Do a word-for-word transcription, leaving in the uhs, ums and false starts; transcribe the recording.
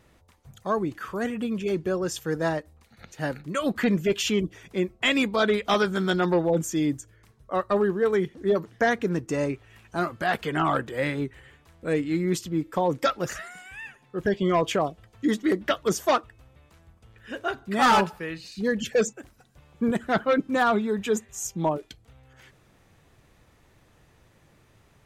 Are we crediting Jay Bilas for that? To have no conviction in anybody other than the number one seeds? Are, are we really? You know, back in the day, I don't know, back in our day, like, you used to be called gutless for picking all chalk. You used to be a gutless fuck. A now, codfish. You're just now. Now you're just smart.